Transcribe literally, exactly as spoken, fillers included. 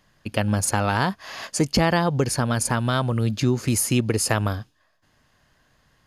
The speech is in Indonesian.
masalah secara bersama-sama menuju visi bersama.